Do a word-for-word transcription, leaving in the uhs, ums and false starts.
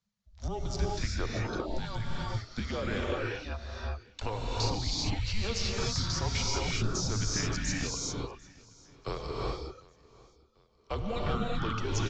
Robots didn't take that long time, did they? They got it. Uh, so he, he has a consumption that in seven days it's done. Uh, I wonder, like, as a